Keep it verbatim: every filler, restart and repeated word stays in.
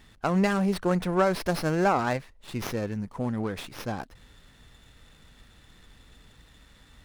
"Oh, now he's going to roast us alive," she said in the corner where she sat.